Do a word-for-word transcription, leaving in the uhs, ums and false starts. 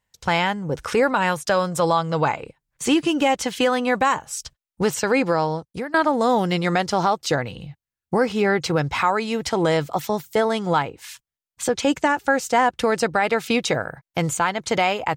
plan with clear milestones along the way, so you can get to feeling your best. With Cerebral, you're not alone in your mental health journey. We're here to empower you to live a fulfilling life. So take that first step towards a brighter future and sign up today at